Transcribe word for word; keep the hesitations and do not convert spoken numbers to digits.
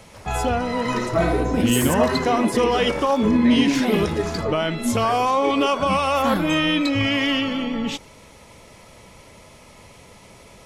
Die Not so leicht um mich schützt, beim Zaun war ich nicht.